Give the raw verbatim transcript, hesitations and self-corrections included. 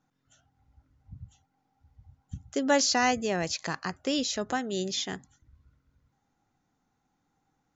Ты большая девочка, а ты еще поменьше.